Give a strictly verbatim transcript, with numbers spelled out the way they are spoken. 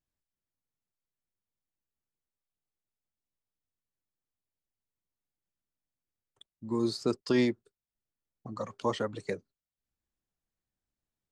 جوز الطيب؟ ما جربتهاش قبل كده.